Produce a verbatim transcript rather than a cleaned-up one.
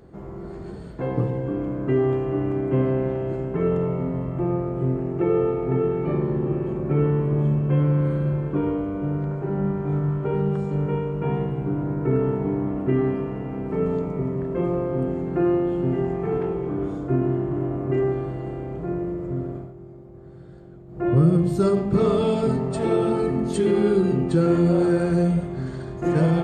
ความสัมพันธ์ฉันชื่นใจ